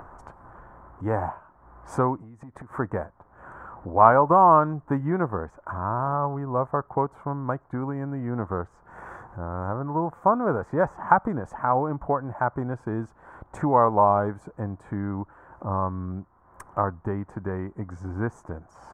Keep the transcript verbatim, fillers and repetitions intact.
Yeah, so easy to forget. Wild on, the universe. Ah, we love our quotes from Mike Dooley in the universe. Uh, having a little fun with us. Yes, happiness. How important happiness is to our lives and to um, our day-to-day existence.